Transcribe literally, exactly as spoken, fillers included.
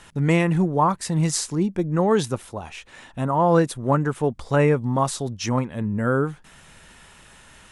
The man who walks in his sleep ignores the flesh and all its wonderful play of muscle, joint, and nerve.